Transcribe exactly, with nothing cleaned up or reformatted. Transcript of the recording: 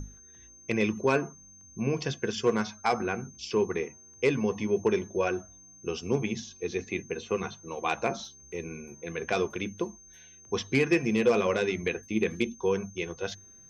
en el cual muchas personas hablan sobre el motivo por el cual los newbies, es decir, personas novatas en el mercado cripto, pues pierden dinero a la hora de invertir en Bitcoin y en otras